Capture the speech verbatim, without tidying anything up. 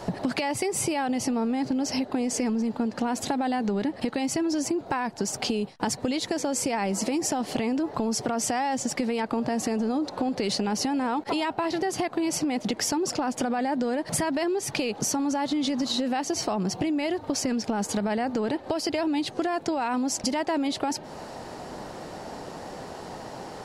Porque é essencial nesse momento nos reconhecermos enquanto classe trabalhadora, reconhecermos os impactos que as políticas sociais vêm sofrendo com os processos que vêm acontecendo no contexto nacional e a partir desse reconhecimento de que somos classe trabalhadora, sabermos que somos atingidos de diversas formas. Primeiro, por sermos classe trabalhadora, posteriormente por atuarmos diretamente com as